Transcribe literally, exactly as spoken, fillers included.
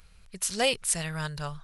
"It's late," said Arundel.